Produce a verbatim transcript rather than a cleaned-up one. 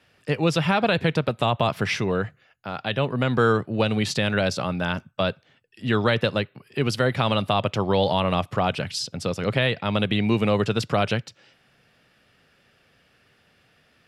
It was a habit I picked up at Thoughtbot for sure. Uh, I don't remember when we standardized on that, but you're right that like it was very common on Thoughtbot to roll on and off projects. And so it's like, okay, I'm going to be moving over to this project.